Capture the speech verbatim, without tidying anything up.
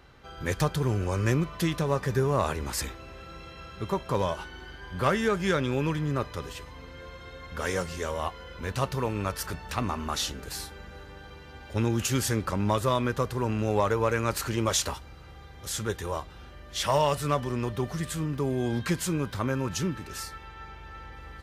メタトロンは眠っていたわけではありません。閣下はガイアギアにお乗りになったでしょう。ガイアギアはメタトロンが作ったマンマシンです。この宇宙戦艦マザーメタトロンも我々が作りました。全てはシャア・アズナブルの独立運動を受け継ぐための準備です。